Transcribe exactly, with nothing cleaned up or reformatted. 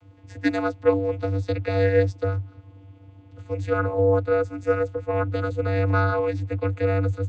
Si tiene más preguntas acerca de esta función u otras funciones, por favor, denos una llamada o visite cualquiera de nuestras